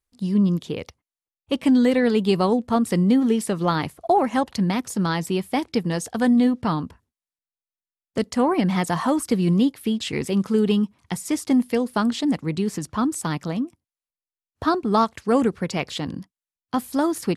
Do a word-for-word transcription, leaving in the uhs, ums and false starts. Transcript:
Union Kit. It can literally give old pumps a new lease of life or help to maximize the effectiveness of a new pump. The Torium has a host of unique features, including a System Fill function that reduces pump cycling, pump locked rotor protection, a flow switch